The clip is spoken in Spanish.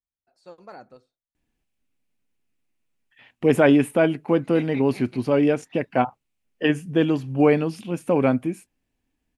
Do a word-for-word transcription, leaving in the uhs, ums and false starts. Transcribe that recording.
Son baratos. Pues ahí está el cuento del negocio. Tú sabías que acá es de los buenos restaurantes